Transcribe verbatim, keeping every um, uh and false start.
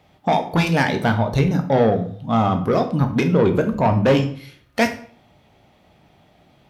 Họ quay lại và họ thấy là ồ, uh, blog Ngọc Biến Đổi vẫn còn đây. Cách